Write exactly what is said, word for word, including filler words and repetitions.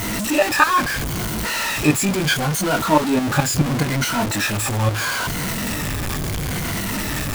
Der Tag! Er zieht den schwarzen Akkordeonkasten unter dem Schreibtisch hervor.